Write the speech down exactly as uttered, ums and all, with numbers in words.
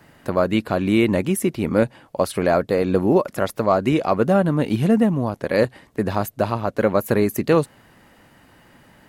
ත්‍රස්තවාදී කල්ලියේ නැගී සිටීම ඕස්ට්‍රේලියාවට එල්ල වූ ත්‍රස්තවාදී අවදානම ඉහළ දැමූ අතර දෙදහස් දහහතර වසරේ සිට